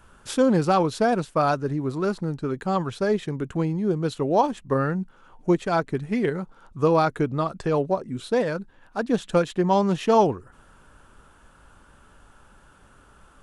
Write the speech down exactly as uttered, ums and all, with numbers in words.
Soon as I was satisfied that he was listening to the conversation between you and Mister Washburn, which I could hear, though I could not tell what you said, I just touched him on the shoulder.